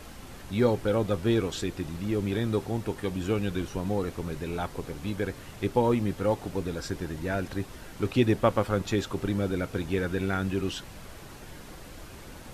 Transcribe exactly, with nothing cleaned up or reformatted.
Io ho però davvero sete di Dio, mi rendo conto che ho bisogno del suo amore come dell'acqua per vivere e poi mi preoccupo della sete degli altri, lo chiede Papa Francesco prima della preghiera dell'Angelus.